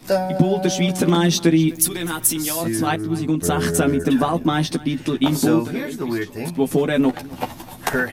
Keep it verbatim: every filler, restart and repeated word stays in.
Boulder Schweizer Meisterin. Zudem hat sie im Jahr zweitausendsechzehn mit dem Weltmeistertitel im Boulder, wo vorher noch